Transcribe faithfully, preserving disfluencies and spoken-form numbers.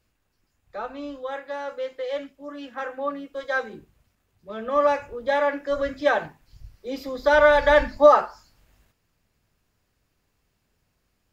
Kami warga B T N Puri Harmoni Tojawi menolak ujaran kebencian, isu sara dan hoaks.